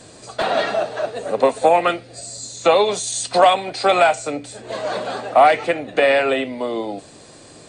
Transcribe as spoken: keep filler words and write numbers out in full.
A performance so scrum-trilescent, I can barely move.